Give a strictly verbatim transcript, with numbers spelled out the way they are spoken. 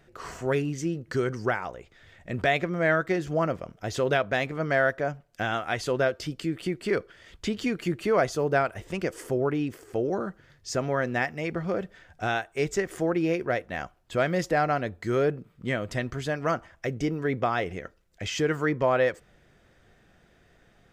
Crazy good rally. And Bank of America is one of them. I sold out Bank of America. Uh, I sold out T Q Q Q. T Q Q Q I sold out, I think, at forty-four, somewhere in that neighborhood. Uh, it's at forty-eight right now. So I missed out on a good, you know, ten percent run. I didn't rebuy it here. I should have rebought it.